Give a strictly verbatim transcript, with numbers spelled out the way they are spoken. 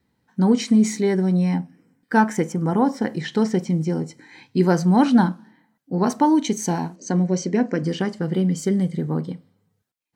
научные исследования, как с этим бороться и что с этим делать. И, возможно, у вас получится самого себя поддержать во время сильной тревоги.